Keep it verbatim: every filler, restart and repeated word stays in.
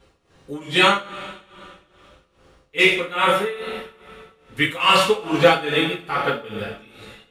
ऊर्जा एक प्रकार से विकास को ऊर्जा देने की ताकत मिल जाती है।